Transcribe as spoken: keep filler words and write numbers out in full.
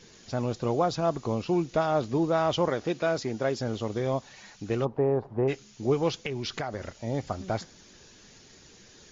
A nuestro WhatsApp, consultas, dudas o recetas y entráis en el sorteo de lotes de huevos Euskaber, ¿eh? Fantástico.